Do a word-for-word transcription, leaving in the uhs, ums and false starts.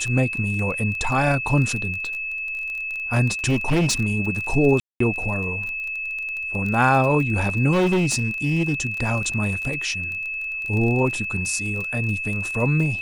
to make me your entire confidant, and to acquaint me with the cause of your quarrel. For now you have no reason either to doubt my affection, or to conceal anything from me.